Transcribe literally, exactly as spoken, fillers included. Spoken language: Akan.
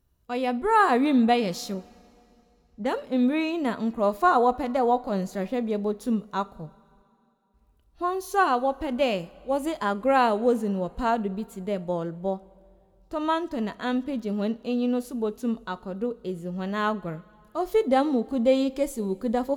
Oye bra wim be ye hyew. Dam mmiri na nkrɔfa a wɔpɛ dɛ wɔkɔ nsrahwɛbea botum akɔ. Honso a wɔpɛ dɛ wɔdze agorɔ a wɔdzi no wɔpaado bi te dɛ bɔɔlbɔ. Tomanto na ampegye hɔn enyi no so botum akɔdo edzi hɔn agor. Ofi dam wukuda yi kesi wukuda